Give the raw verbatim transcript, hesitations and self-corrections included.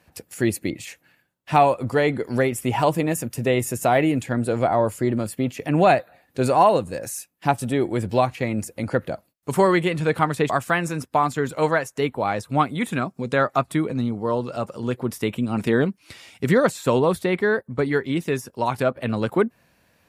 free speech. How Greg rates the healthiness of today's society in terms of our freedom of speech, and what does all of this have to do with blockchains and crypto? Before we get into the conversation, our friends and sponsors over at Stakewise want you to know what they're up to in the world of liquid staking on Ethereum. If you're a solo staker, but your E T H is locked up in a liquid,